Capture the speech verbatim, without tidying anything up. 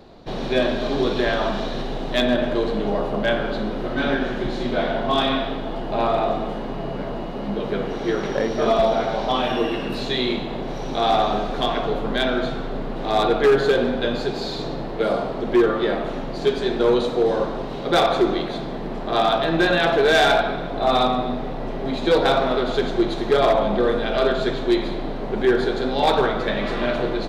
then cool it down, and then it goes into our fermenters. And the fermenters you can see back behind, uh, you'll get over here, uh, back behind where you can see uh, conical fermenters. Uh, the beer then sits, well, the beer, yeah, sits in those for about two weeks. Uh, and then after that, um, we still have another six weeks to go, and during that other six weeks, the beer sits in lagering tanks, and that's what this